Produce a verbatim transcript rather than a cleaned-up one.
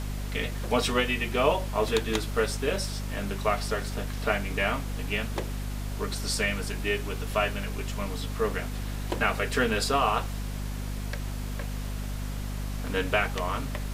Okay, once you're ready to go, all you have to do is press this and the clock starts timing down. Again, works the same as it did with the five minute which one was programmed. Now if I turn this off and then back on,